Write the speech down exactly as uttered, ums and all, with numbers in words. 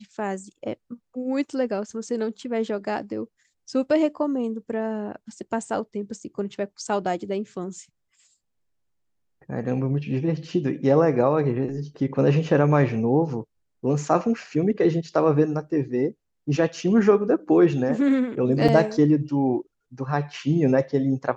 de fase. É muito legal. Se você não tiver jogado, eu super recomendo pra você passar o tempo assim, quando tiver com saudade da infância. Caramba, muito divertido. E é legal, às vezes, que quando a gente era mais novo, lançava um filme que a gente estava vendo na T V e já tinha o jogo depois, né? Eu lembro É, daquele do, do ratinho, né? Que ele entrava